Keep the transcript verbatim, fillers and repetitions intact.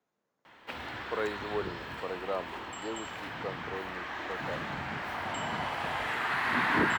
Производим программу девушки контрольный прокат.